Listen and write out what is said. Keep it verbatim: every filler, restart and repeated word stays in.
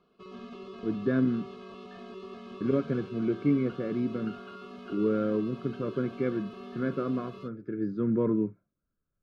والدم اللي هو كان اسمه اللوكيميا تقريبا، وممكن سرطان الكبد. سمعت عنه اصلا في التلفزيون برضه.